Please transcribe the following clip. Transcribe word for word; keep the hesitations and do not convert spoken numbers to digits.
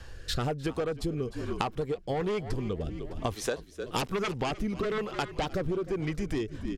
সাহায্য করার জন্য আপনাকে অনেক ধন্যবাদ অফিসার। আপনাদের বাতিলকরণ আর টাকা ফেরতের নীতিতে